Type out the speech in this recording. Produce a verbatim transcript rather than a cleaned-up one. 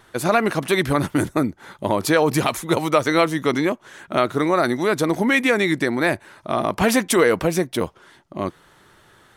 사람이 갑자기 변하면은 어, 쟤 어디 아픈가 보다 생각할 수 있거든요. 아, 그런 건 아니고요. 저는 코미디언이기 때문에 아, 팔색조예요. 팔색조. 어,